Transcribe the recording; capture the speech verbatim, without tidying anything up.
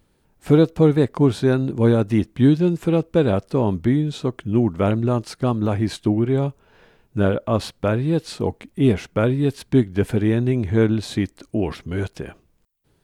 För ett par veckor sedan var jag ditbjuden för att berätta om byns och Nordvärmlands gamla historia när Aspergets och Ersbergets bygdeförening höll sitt årsmöte.